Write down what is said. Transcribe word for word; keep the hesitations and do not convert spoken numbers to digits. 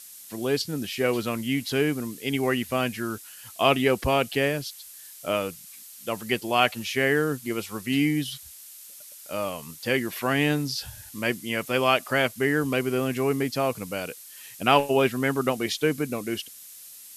for listening. The show is on YouTube and anywhere you find your audio podcast. Uh, don't forget to like and share. Give us reviews. Um, tell your friends. Maybe, you know, if they like craft beer, maybe they'll enjoy me talking about it. And always remember, don't be stupid. Don't do stupid.